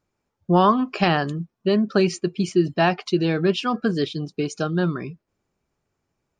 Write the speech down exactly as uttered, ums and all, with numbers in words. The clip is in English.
Wang can then place the pieces back to their original positions based on memory.